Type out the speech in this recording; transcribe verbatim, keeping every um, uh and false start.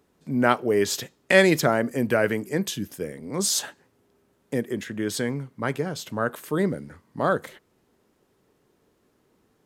not waste any time in diving into things and introducing my guest, Mark Freeman. Mark.